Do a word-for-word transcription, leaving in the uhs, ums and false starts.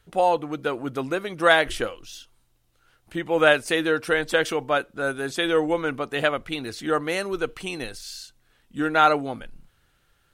Paul, with the with the living drag shows, people that say they're transsexual, but uh, they say they're a woman, but they have a penis. You're a man with a penis. You're not a woman.